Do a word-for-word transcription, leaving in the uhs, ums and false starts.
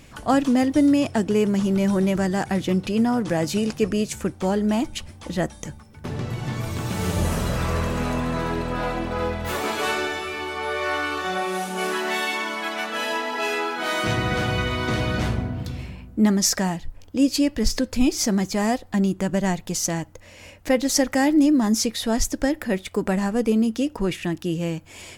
और मेलबर्न में अगले महीने होने वाला अर्जेंटीना और ब्राजील के बीच फुटबॉल मैच रद्द। नमस्कार, लीजिए प्रस्तुत हैं समाचार अनीता बरार के साथ। फेडरल सरकार ने मानसिक स्वास्थ्य पर खर्च को बढ़ावा देने की घोषणा की है।